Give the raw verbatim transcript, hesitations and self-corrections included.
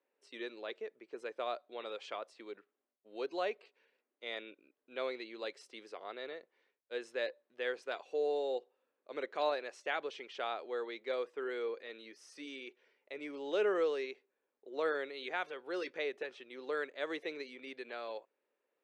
you didn't like it, because I thought one of the shots you would would like, and knowing that you like Steve Zahn in it, is that there's that whole, I'm going to call it an establishing shot, where we go through and you see, and you literally learn, and you have to really pay attention, you learn everything that you need to know